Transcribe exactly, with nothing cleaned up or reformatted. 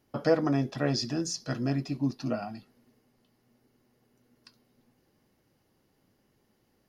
La Permanent Residence per meriti culturali.